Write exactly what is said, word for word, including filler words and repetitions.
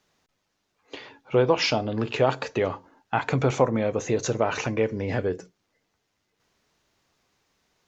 Roedd Osian yn licio actio ac yn perfformio efo Theatr Fach Llangefni hefyd.